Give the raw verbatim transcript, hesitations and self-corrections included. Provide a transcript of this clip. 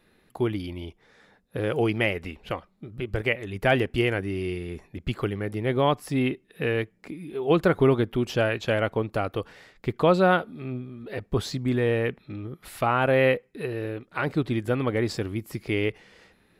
piccolini eh, o i medi, insomma, perché l'Italia è piena di, di piccoli e medi negozi. Eh, che, oltre a quello che tu ci hai, ci hai raccontato, che cosa mh, è possibile mh, fare eh, anche utilizzando magari servizi che